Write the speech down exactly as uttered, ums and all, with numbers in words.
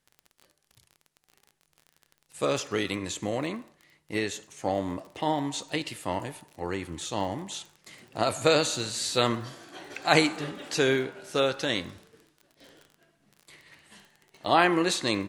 The first reading this morning is from Psalms eighty-five, or even Psalms, uh, verses um, eight to thirteen. I'm listening